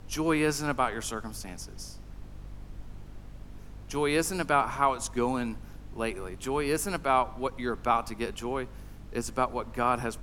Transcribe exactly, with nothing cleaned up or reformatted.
Joy isn't about your circumstances. Joy isn't about how it's going lately. Joy isn't about what you're about to get. Joy is about what God has